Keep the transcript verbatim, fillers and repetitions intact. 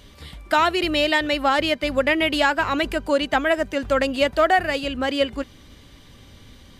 காவிரி மேலாண்மை வாரியத்தை உடனடியாக அமைக்க கோரி தமிழகத்தில் தொடங்கிய தொடர் ரயில் மறியல்